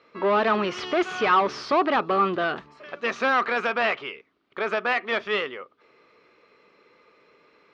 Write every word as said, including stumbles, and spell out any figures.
Agora um especial sobre a banda. Atenção, Krezebeck! Krezebeck, meu filho!